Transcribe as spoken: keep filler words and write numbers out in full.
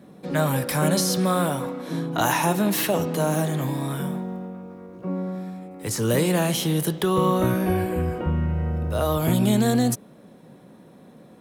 Now I kinda smile, I haven't felt that in a while. It's late, I hear the door bell ringing and it's